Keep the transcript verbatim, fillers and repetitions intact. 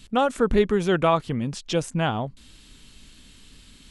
Not for papers or documents just now.